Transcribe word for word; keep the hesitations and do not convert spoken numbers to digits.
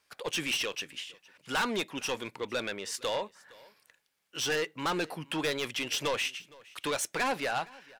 Oczywiście, oczywiście. Dla mnie kluczowym problemem jest to, że mamy kulturę niewdzięczności, która sprawia,